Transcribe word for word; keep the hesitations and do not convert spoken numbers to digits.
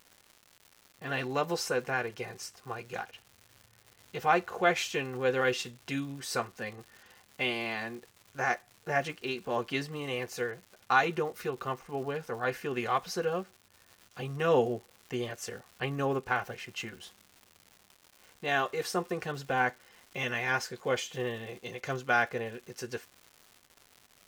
And I level set that against my gut. If I question whether I should do something and that Magic eight Ball gives me an answer I don't feel comfortable with or I feel the opposite of, I know the answer. I know the path I should choose. Now, if something comes back and I ask a question and it, and it comes back and it, it's a def-